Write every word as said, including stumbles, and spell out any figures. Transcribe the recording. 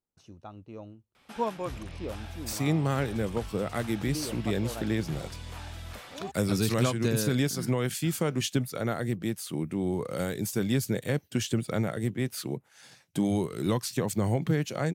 Zehnmal in der Woche A G Bs zu, die er nicht gelesen hat. Also, also zum Beispiel, glaub, du installierst das neue FIFA, du stimmst einer A G B zu. Du äh, installierst eine App, du stimmst einer A G B zu. Du loggst dich auf einer Homepage ein,